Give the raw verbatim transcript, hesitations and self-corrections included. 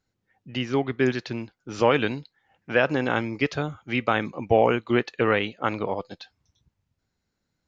Die so gebildeten „Säulen“ werden in einem Gitter wie beim Ball-Grid-Array angeordnet.